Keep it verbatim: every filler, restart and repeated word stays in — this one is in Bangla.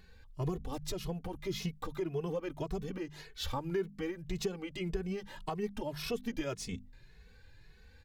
আমার বাচ্চা সম্পর্কে শিক্ষকের মনোভাবের কথা ভেবে সামনের প্যারেন্ট টিচার মিটিংটা নিয়ে আমি একটু অস্বস্তিতে আছি।